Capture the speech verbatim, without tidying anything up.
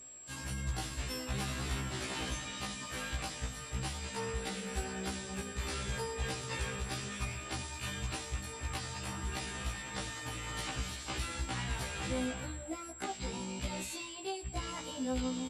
どんなことが知りたいの？